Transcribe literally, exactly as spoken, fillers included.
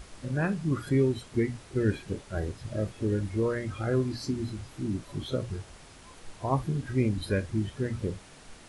A man who feels great thirst at night after enjoying highly seasoned food for supper often dreams that he's drinking,